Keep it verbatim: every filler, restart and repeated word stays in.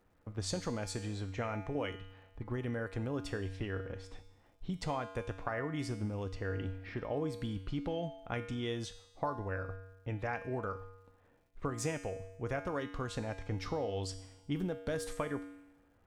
of the central messages of John Boyd, the great American military theorist. He taught that the priorities of the military should always be people, ideas, hardware, in that order. For example, without the right person at the controls, even the best fighter